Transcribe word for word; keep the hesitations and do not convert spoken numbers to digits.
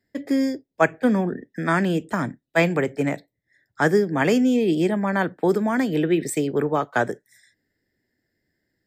இதற்கு பட்டு நூல் நாணியைத்தான் பயன்படுத்தினர். அது மழைநீர் ஈரமானால் போதுமான இழுவை விசையை உருவாக்காது.